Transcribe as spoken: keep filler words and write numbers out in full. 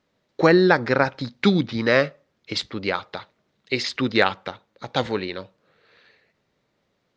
quella gratitudine è studiata, è studiata a tavolino.